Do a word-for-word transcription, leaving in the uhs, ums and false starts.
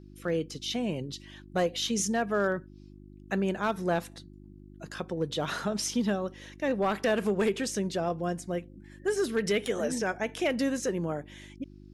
afraid to change. Like she's never, I mean, I've left a couple of jobs, you know, I walked out of a waitressing job once. I'm like, this is ridiculous. I can't do this anymore.